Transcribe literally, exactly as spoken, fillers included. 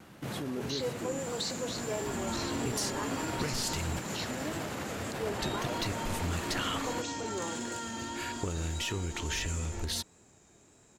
It's resting to the tip of my tongue. Well, I'm sure it'll show up as